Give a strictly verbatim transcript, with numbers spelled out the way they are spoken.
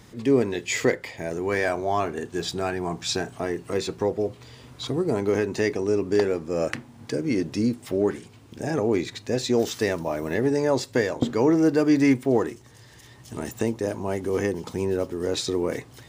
doing the trick uh, the way I wanted it, this ninety-one percent isopropyl. So we're going to go ahead and take a little bit of uh, W D forty. That always, that's the old standby. When everything else fails, go to the W D forty. And I think that might go ahead and clean it up the rest of the way.